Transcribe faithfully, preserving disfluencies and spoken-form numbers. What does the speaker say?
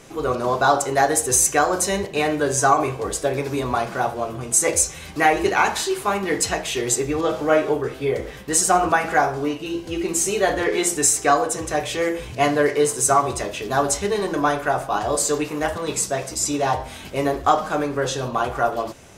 people don't know about, and that is the skeleton and the zombie horse that are going to be in Minecraft one point six. Now you can actually find their textures if you look right over here. This is on the Minecraft wiki. You can see that there is the skeleton texture and there is the zombie texture. Now it's hidden in the Minecraft files, so we can definitely expect to see that in an upcoming version of Minecraft one.